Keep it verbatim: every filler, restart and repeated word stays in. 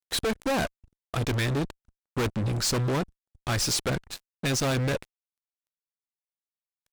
expect that?" I demanded, reddening somewhat, I suspect, as I met